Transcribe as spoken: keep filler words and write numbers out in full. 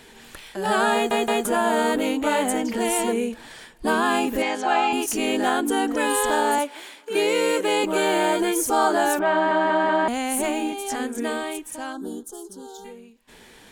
Light turning bright and clear. Life is waking underground. You beginnings fall around. Day and night are meeting to dream.